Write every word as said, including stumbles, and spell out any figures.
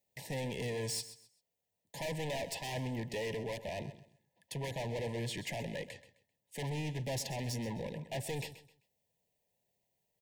thing is carving out time in your day to work on, to work on whatever it is you're trying to make. For me, the best time is in the morning. I think